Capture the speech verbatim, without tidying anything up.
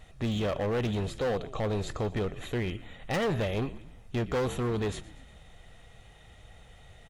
the uh, already installed Collins Code Build three, and then you go through this